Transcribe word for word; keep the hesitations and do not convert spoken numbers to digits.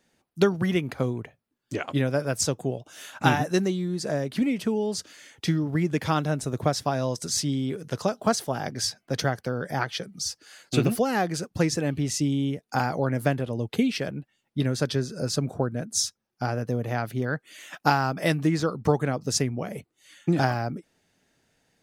they're reading code. Yeah. You know, that that's so cool. Mm-hmm. Uh, then they use uh, community tools to read the contents of the quest files to see the cl- quest flags that track their actions. So mm-hmm. the flags place an N P C uh, or an event at a location, you know, such as uh, some coordinates uh, that they would have here. Um, and these are broken out the same way. Yeah. Um,